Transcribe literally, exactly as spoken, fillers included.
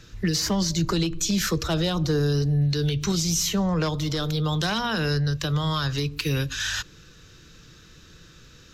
le sens du collectif au travers de, de mes positions lors du dernier mandat, euh, notamment avec... Euh,